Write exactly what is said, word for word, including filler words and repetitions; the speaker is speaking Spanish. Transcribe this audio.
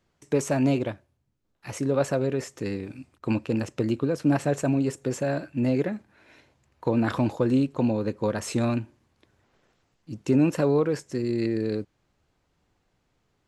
espesa negra. Así lo vas a ver, este, como que en las películas, una salsa muy espesa negra con ajonjolí como decoración. Y tiene un sabor, este,